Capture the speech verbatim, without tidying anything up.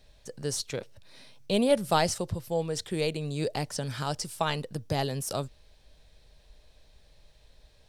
this trip. Any advice for performers creating new acts on how to find the balance of